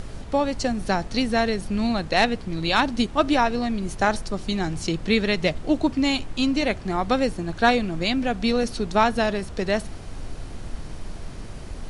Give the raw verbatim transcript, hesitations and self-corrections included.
povećan za tri zarez nula devet milijardi, objavilo je Ministarstvo finansija i privrede. Ukupne indirektne obaveze na kraju novembra bile su dva zarez pedeset